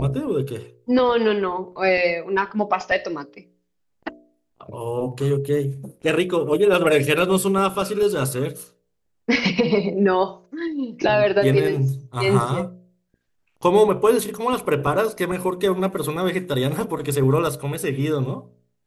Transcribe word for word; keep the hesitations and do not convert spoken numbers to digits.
¿Tomate o de qué? No, no, no, eh, una como pasta de tomate. Ok, ok. Qué rico. Oye, las berenjenas no son nada fáciles de hacer. No, la verdad tienen su Tienen, ciencia. ajá. ¿Cómo me puedes decir cómo las preparas? Qué mejor que una persona vegetariana porque seguro las come seguido, ¿no?